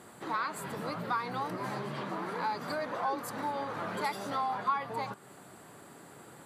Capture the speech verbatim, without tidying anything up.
Past with vinyl, uh, good old school techno, hard techno.